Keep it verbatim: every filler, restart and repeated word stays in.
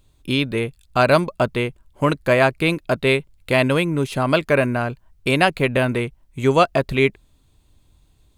ਈ ਦੇ ਅਰੰਭ ਅਤੇ ਹੁਣ ਕਯਾਕਿੰਗ ਅਤੇ ਕੈਨੋਇੰਗ ਨੂੰ ਸ਼ਾਮਲ ਕਰਨ ਨਾਲ ਇਨ੍ਹਾਂ ਖੇਡਾਂ ਦੇ ਯੁਵਾ ਐਥਲੀਟ